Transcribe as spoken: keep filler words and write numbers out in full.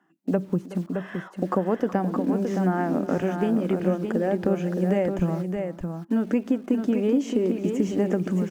Допустим, допустим, у кого-то там, у кого-то, не знаю, рождение ребенка, да, тоже не до этого, не до этого. Ну, какие-то такие вещи, и ты всегда так думаешь,